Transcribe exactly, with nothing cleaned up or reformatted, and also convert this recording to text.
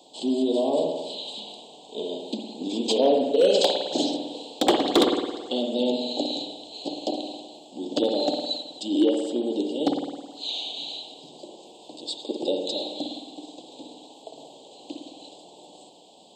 Cool it off and leave it on there. And then we get our D E F fluid again. Just put that down.